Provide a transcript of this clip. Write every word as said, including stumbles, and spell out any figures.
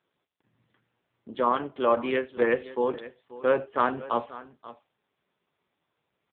John Claudius Beresford, third son of